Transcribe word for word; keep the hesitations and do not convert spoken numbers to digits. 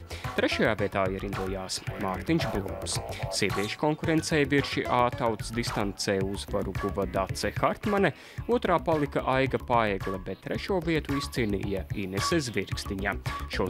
Trešajā vietā ierindojās Mārtiņš Blums. Sieviešu konkurencei virši A tautas distancē uzvaru guva Dace Hartmane, otrā palika Aiga Paegle, bet trešo vietu izcīnīja Inese Zvirgstiņa. Šo